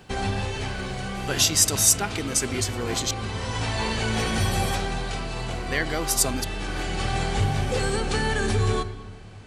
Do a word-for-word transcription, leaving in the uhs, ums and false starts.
but she's still stuck in this abusive relationship. They're ghosts on this.